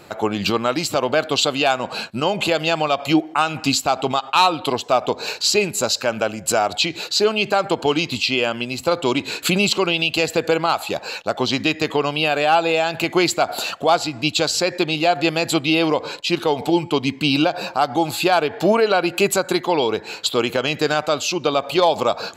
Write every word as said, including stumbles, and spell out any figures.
con il giornalista Roberto Saviano, non chiamiamola più anti-Stato ma altro Stato, senza scandalizzarci se ogni tanto politici e amministratori finiscono in inchieste per mafia. La cosiddetta economia reale è anche questa, quasi diciassette miliardi e mezzo di euro, circa un punto di P I L, a gonfiare pure la ricchezza tricolore, storicamente nata al sud, la piovra,